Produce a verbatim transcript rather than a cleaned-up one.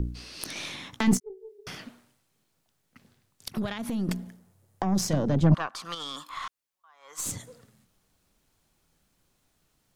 And what I think also that jumped out to me was